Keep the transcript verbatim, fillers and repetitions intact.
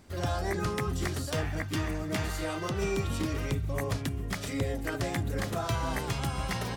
Tra le luci sempre più noi siamo amici, oh, ci entra dentro e va.